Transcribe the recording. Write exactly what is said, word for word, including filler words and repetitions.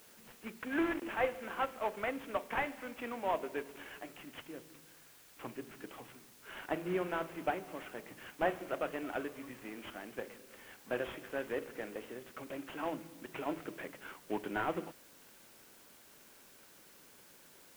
die glühend heißen Hass auf Menschen noch kein Fünkchen Humor besitzt. Ein Kind stirbt, vom Blitz getroffen. Ein Neonazi weint vor Schreck. Meistens aber rennen alle, die sie sehen, schreiend weg. Weil das Schicksal selbst gern lächelt, kommt ein Clown mit Clownsgepäck, rote Nase,